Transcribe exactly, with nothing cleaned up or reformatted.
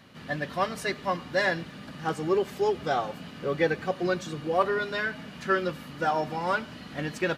And the condensate pump then has a little float valve. It'll get a couple inches of water in there, turn the valve on, and it's going to